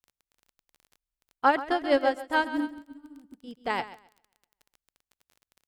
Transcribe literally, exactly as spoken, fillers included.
अर्थव्यवस्था कीता है।